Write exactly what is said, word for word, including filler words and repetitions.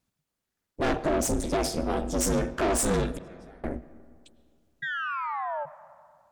那狗是比较喜欢，就是狗是。